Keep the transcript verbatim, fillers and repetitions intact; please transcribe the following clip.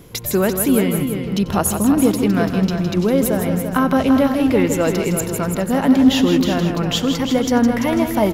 zu erzielen. Die Passform wird immer individuell sein, aber in der Regel sollte insbesondere an den Schultern und Schulterblättern keine Falten